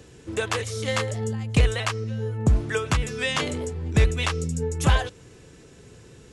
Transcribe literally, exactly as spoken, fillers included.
Double shit, kill it, blow me away, make me try to